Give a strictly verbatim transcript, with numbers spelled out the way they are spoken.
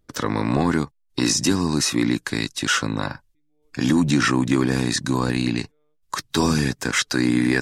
ветром и морю, и сделалась великая тишина. Люди же, удивляясь, говорили: «Кто это, что и ветром